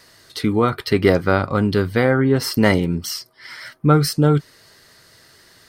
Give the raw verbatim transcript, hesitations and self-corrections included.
to work together under various names, most notably